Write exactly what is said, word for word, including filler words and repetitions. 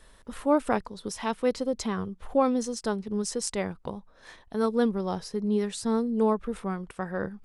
Before Freckles was halfway to the town, poor Missus Duncan was hysterical, and the Limberlost had neither sung nor performed for her.